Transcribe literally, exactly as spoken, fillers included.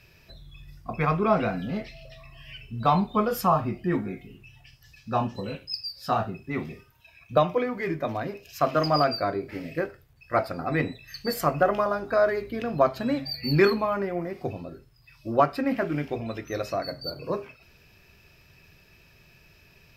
අපි හඳුනාගන්නේ ගම්පොළ සාහිත්‍ය යුගය කියලා. ගම්පොළ සාහිත්‍ය යුගය. ගම්පොළ යුගයේදී තමයි සද්ධර්මාලංකාරය කියන එක රචනා වෙන්නේ. මේ සද්ධර්මාලංකාරය කියන වචනේ නිර්මාණය වුණේ කොහොමද? වචනේ හැදුනේ කොහොමද කියලා සාකච්ඡා කරොත්